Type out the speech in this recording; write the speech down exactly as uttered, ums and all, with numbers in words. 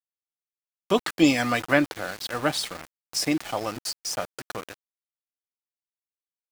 Book me and my grandparents a restaurant in Saint Helens, South Dakota.